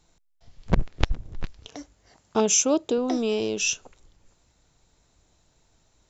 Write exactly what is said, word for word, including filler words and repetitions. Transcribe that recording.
а шо ты умеешь